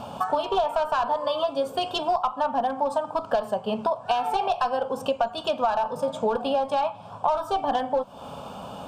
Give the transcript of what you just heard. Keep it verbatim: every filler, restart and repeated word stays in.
कोई भी ऐसा साधन नहीं है जिससे कि वो अपना भरण पोषण खुद कर सके। तो ऐसे में अगर उसके पति के द्वारा उसे छोड़ दिया जाए और उसे भरण पोषण